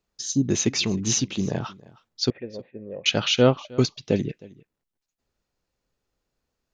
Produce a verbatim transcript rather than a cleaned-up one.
aussi des sections disciplinaires, sauf les enseignants-chercheurs hospitaliers.